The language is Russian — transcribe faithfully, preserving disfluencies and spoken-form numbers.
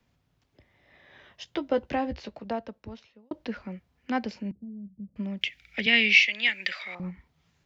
Чтобы отправиться куда-то после отдыха, надо сначала отдохнуть. А я еще не отдыхала.